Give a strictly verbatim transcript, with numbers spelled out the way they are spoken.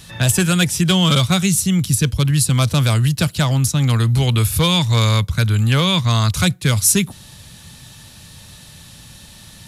C'est un accident rarissime qui s'est produit ce matin vers huit heures quarante-cinq dans le bourg de Fort, euh, près de Niort. Un tracteur s'est